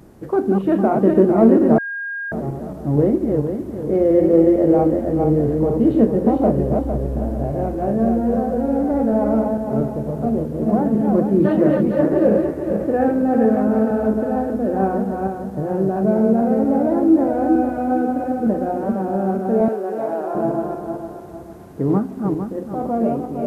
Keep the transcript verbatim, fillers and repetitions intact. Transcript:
Écoute, Michel, oui, oui. Et la motiche, c'est pas ça. Tu vois?